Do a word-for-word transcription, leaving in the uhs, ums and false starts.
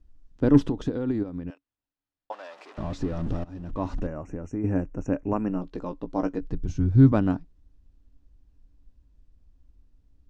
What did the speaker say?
Perustuuko se öljyäminen moneenkin asiaan tai lähinnä kahteen asiaan? Siihen, että se laminaatti kautta parketti pysyy hyvänä